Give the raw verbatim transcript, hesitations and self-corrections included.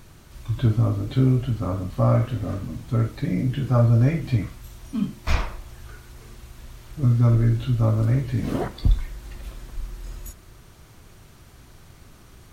two thousand two, two thousand five, two thousand thirteen, two thousand eighteen. Mm. It's got to be two thousand eighteen.